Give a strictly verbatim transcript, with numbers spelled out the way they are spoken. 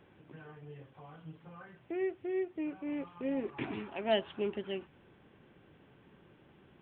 I got a screen protect.